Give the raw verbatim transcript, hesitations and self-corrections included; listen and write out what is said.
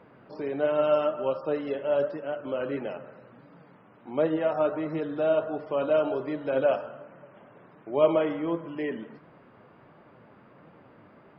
وسيئات أعمالنا من يهده الله فلا مضل له ومن يضلل